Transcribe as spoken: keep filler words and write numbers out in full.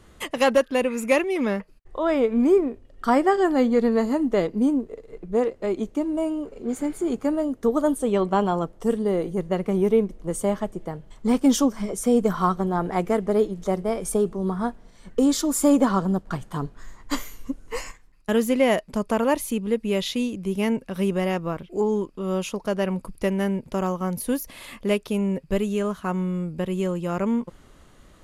Гадәтләре үзгәрмиме? Ой, мин кайда гына йөрмәһәм дә, мин бер ике мең нисәнче ике мең тугызынчы елдан алып төрле йөрдәргә йөрим бит, сәяхәт итәм. Ләкин шул сәйде һагынам. Әгәр берәй илләрдә сәй булмаһа, эй шул сәйде һагынып кайтам. Розилия, татарлар сибелеп яши дигән гыйбарә бар. Ул шул кадәр күптәннән таралган сүз, ләкин бер ел һәм бер ел ярым